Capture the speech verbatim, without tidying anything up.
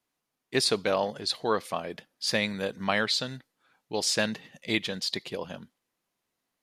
Isobel is horrified, saying that Meyerson will send agents to kill him.